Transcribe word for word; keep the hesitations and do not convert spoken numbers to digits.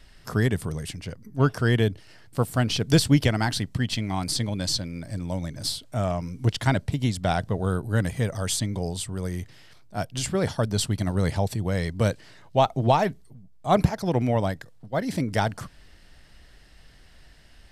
created for relationship. We're created for friendship. This weekend, I'm actually preaching on singleness and, and loneliness, um, which kind of piggies back, but we're, we're going to hit our singles really, uh, just really hard this week in a really healthy way. But why, why unpack a little more, like, why do you think God